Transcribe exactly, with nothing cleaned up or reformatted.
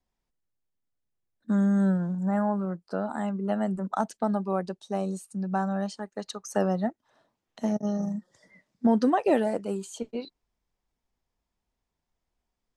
Hımm, ne olurdu? Ay, bilemedim. At bana bu arada playlist'ini. Ben öyle şarkıları çok severim. Eee, moduma göre değişir.